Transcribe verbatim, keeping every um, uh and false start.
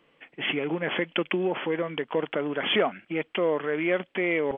si algún efecto tuvo, fueron de corta duración. Y esto revierte o